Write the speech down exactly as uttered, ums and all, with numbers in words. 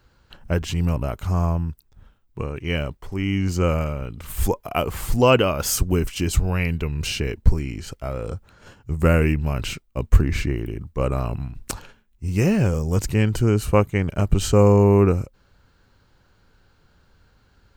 at gmail dot com. But yeah, please uh, fl- uh, flood us with just random shit, please. Uh, very much appreciated. But um, yeah, let's get into this fucking episode.